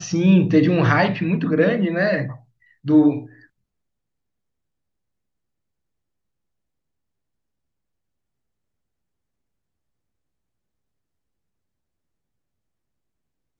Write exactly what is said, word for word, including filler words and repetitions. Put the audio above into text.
sim, teve um hype muito grande, né? Do,